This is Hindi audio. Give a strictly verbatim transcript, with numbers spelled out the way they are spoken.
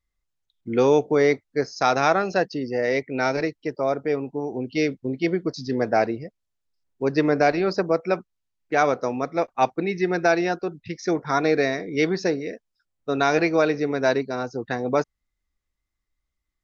लोगों को एक साधारण सा चीज है, एक नागरिक के तौर पे उनको उनकी उनकी भी कुछ जिम्मेदारी है। वो जिम्मेदारियों से मतलब क्या बताऊं, मतलब अपनी जिम्मेदारियां तो ठीक से उठा नहीं रहे हैं, ये भी सही है। तो नागरिक वाली जिम्मेदारी कहाँ से उठाएंगे? बस